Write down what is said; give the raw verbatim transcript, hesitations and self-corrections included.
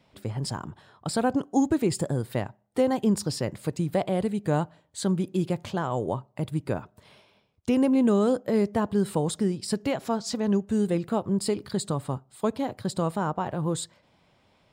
ved hans arm. Og så er der den ubevidste adfærd. Den er interessant, fordi hvad er det, vi gør, som vi ikke er klar over, at vi gør? Det er nemlig noget, der er blevet forsket i, så derfor så vil jeg nu byde velkommen til Christoffer Frøkjær. Christoffer arbejder hos